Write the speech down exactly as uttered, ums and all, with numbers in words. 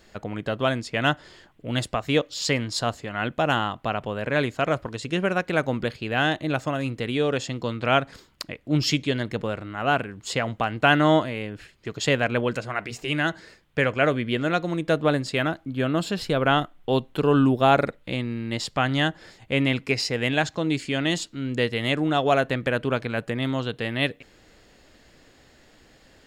la Comunitat Valenciana un espacio sensacional para, para poder realizarlas, porque sí que es verdad que la complejidad en la zona de interior es encontrar eh, un sitio en el que poder nadar, sea un pantano, eh, yo qué sé, darle vueltas a una piscina, pero claro, viviendo en la Comunitat Valenciana, yo no sé si habrá otro lugar en España en el que se den las condiciones de tener un agua a la temperatura que la tenemos, de tener